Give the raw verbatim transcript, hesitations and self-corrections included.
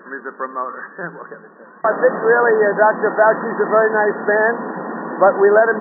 He's a promoter. I think really uh, Doctor Fauci's a very nice man, but we let him